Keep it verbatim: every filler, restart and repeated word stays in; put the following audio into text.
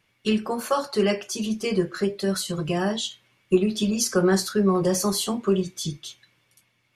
Il conforte l'activité de prêteur sur gages et l'utilise comme instrument d'ascension politique.